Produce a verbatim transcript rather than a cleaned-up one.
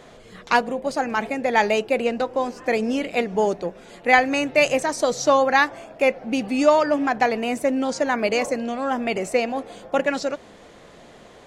a grupos al margen de la ley queriendo constreñir el voto. Realmente esa zozobra que vivió los magdalenenses no se la merecen, no nos las merecemos, porque nosotros...